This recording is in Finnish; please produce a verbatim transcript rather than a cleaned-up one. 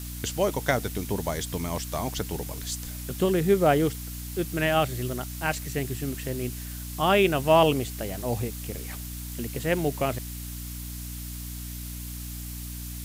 Jos voiko käytetyn turvaistuimen ostaa, onko se turvallista? No, tuo oli hyvä, just nyt menee aasinsiltana äskeiseen kysymykseen, niin aina valmistajan ohjekirja. Eli sen mukaan se